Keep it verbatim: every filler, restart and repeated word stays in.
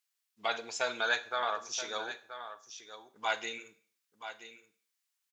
بعد مثال الملاك طبعا ما يعرفوش يجاوبوا. بعدين بعدين